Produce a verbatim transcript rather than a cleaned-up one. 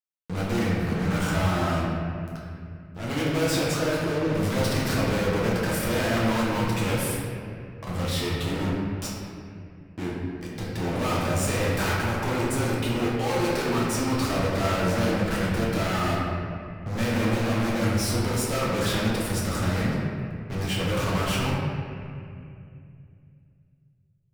מדהים, ככה... אני מתבאס שאני צריך ללכת לו, נפגשתי איתך בבית קפה, היה מאוד מאוד כיף, אבל שכאילו... את התאורה והזה, את הכל את זה, כאילו עוד יותר מעצים אותך, ואתה זה, מבחינת את המגה מגה מגה סופרסטאר, ואיך שאני תופס את החיים, אם זה שווה לך משהו.